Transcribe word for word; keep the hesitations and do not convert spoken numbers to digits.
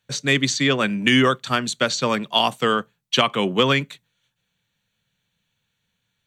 Navy SEAL and New York Times bestselling author Jocko Willink.